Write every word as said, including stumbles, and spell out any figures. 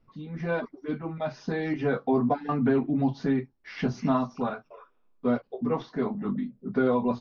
tím, že uvědomme si, že Orbán byl u moci šestnáct let. To je obrovské období. To je vlastně